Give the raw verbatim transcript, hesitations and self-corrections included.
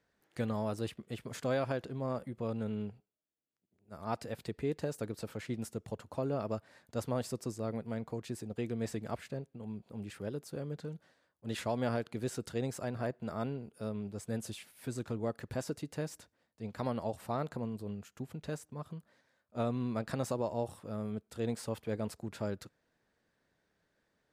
Genau, also ich, ich steuere halt immer über einen, eine Art F T P-Test, da gibt's ja verschiedenste Protokolle, aber das mache ich sozusagen mit meinen Coaches in regelmäßigen Abständen, um, um die Schwelle zu ermitteln. Und ich schaue mir halt gewisse Trainingseinheiten an, ähm, das nennt sich Physical Work Capacity Test, den kann man auch fahren, kann man so einen Stufentest machen. Ähm, man kann das aber auch äh, mit Trainingssoftware ganz gut halt